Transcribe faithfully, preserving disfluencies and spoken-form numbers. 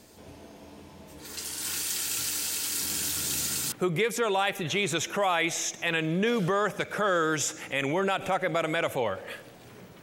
who gives their life to Jesus Christ, and a new birth occurs, and we're not talking about a metaphor.